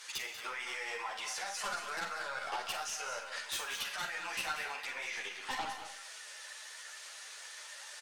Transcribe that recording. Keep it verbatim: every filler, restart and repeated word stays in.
Cei doi magistrați, fără îndoială, această solicitare nu și are un temei juridic.